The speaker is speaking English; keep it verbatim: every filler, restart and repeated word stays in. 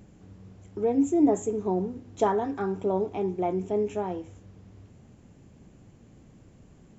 Renci Nursing Home Jalan Angklong and Blandford Drive